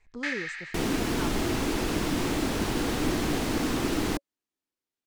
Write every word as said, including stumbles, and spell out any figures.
Blue is the favorite color.